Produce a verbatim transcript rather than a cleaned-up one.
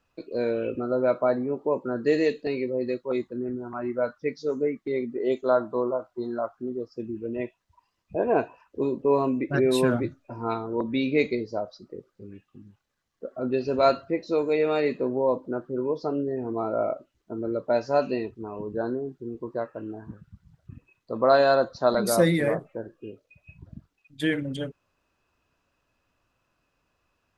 मतलब व्यापारियों को अपना दे देते हैं कि भाई देखो इतने में हमारी बात फिक्स हो गई कि एक, एक लाख दो लाख तीन लाख में जैसे भी बने, है ना। तो, तो हम बी- वो अच्छा। बी, हाँ वो बीघे के हिसाब से देते हैं इतने। तो अब जैसे बात फिक्स हो गई हमारी तो वो अपना फिर वो समझे हमारा, मतलब पैसा दें अपना, वो जाने कि उनको क्या करना है। तो बड़ा यार अच्छा लगा सही आपसे है। बात करके। जी मुझे